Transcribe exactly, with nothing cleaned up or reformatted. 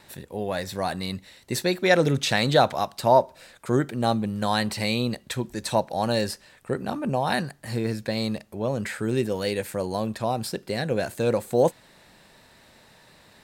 for always writing in. This week we had a little change up up top. Group number nineteen took the top honours. Group number nine, who has been well and truly the leader for a long time, slipped down to about third or fourth.